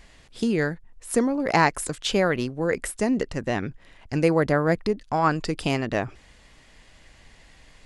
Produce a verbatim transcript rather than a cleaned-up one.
Here, similar acts of charity were extended to them, and they were directed on to Canada.